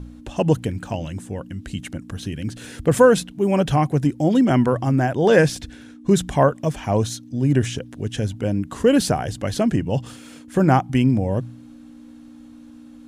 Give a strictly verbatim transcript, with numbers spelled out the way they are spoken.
Republican calling for impeachment proceedings. But first, we want to talk with the only member on that list who's part of House leadership, which has been criticized by some people for not being more